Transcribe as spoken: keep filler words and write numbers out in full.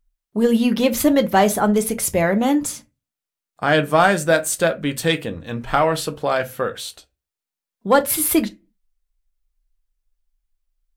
Will you give some advice on this experiment? I advise that step be taken in power supply first. What's a sug-